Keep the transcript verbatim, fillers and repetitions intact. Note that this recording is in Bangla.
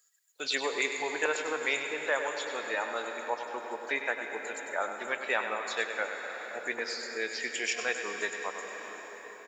তো জীব এই মুভিটার আসলে মেইন থিমটা এমন ছিল যে আমরা যদি কষ্ট করতেই থাকি, করতে থাকি আল্টিমেটলি আমরা হচ্ছে একটা হ্যাপিনেস এর সিচুয়েশন এ চলে যেতে পারব।